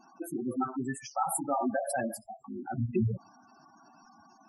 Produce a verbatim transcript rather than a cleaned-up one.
Deswegen macht es sehr viel Spaß, sogar um Webseiten zu verfolgen. Also bitte.